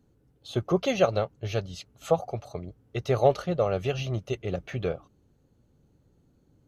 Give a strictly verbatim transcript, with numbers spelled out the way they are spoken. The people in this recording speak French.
Ce coquet jardin, jadis fort compromis, était rentré dans la virginité et la pudeur.